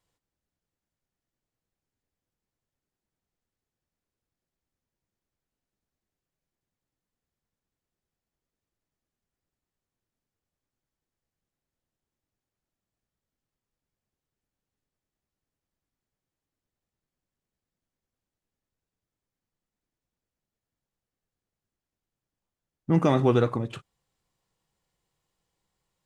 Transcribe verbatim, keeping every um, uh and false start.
Nunca más volver a comer chocolate.